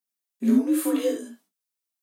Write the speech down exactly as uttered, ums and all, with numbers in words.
lunefuldhed,